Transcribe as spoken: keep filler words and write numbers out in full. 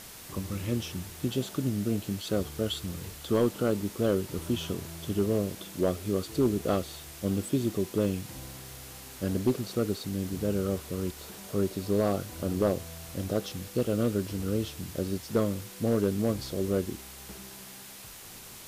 comprehension. He just couldn't bring himself personally to outright declare it officially to the world while he was still with us on the physical plane. And the Beatles' legacy may be better off for it, for it is alive and well, and touching yet another generation as it's done more than once already.